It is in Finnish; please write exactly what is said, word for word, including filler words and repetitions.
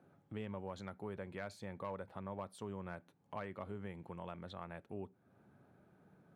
Viime vuosina kuitenkin Ässien kaudethan ovat sujuneet aika hyvin, kun olemme saaneet uutta